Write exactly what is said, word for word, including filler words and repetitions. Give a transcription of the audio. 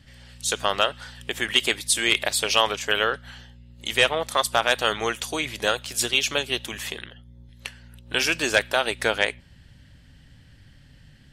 Cependant, le public habitué à ce genre de thriller y verront transparaître un moule trop évident qui dirige malgré tout le film. Le jeu des acteurs est correct,